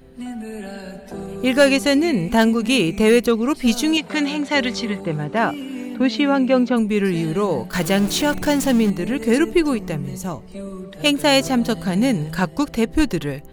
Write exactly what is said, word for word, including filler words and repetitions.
일각에서는 당국이 대외적으로 비중이 큰 행사를 치를 때마다 도시 환경 정비를 이유로 가장 취약한 서민들을 괴롭히고 있다면서 행사에 참석하는 각국 대표들을